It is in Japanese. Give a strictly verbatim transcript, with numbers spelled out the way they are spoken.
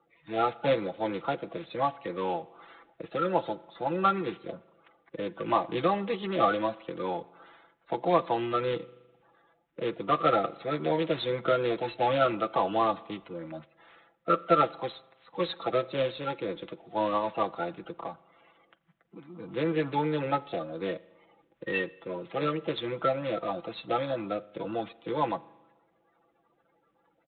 何回も本に書いてたりしますけど、それも そ, そんなにですよ。えっと、まあ、理論的にはありますけど、そこはそんなに、えっと、だから、それを見た瞬間に私ダメなんだとは思わなくていいと思います。だったら少し、少し形は一緒だけど、ちょっとここの長さを変えてとか、全然どうにでもなっちゃうので、えっと、それを見た瞬間に、あ、私ダメなんだって思う必要は、まあ、